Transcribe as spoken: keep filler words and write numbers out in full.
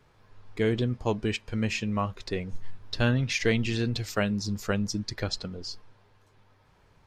Godin published permission marketing, turning strangers into friends and friends into customers.